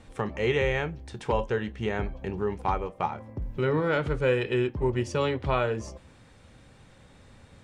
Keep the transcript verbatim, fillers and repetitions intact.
from eight A M to twelve thirty P M in room five oh five. Livermore F F A it will be selling pies